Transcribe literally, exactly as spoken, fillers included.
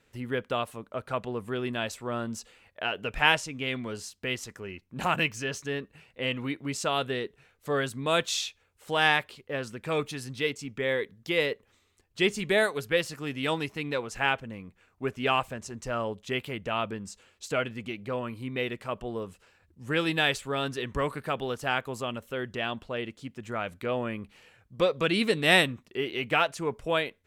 He ripped off a, a couple of really nice runs. Uh, the passing game was basically non-existent, and we, we saw that for as much flack as the coaches and J T Barrett get, J T Barrett was basically the only thing that was happening with the offense until J K. Dobbins started to get going. He made a couple of really nice runs and broke a couple of tackles on a third down play to keep the drive going. But but even then, it, it got to a point